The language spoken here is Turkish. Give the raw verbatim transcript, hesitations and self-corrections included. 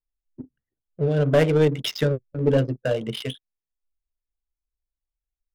Umarım belki böyle diksiyonum birazcık daha iyileşir.